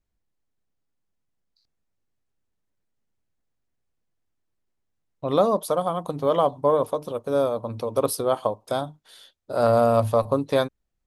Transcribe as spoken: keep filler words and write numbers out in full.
والله هو بصراحة أنا كنت بلعب بره فترة كده، كنت بدرب سباحة وبتاع. آه فكنت يعني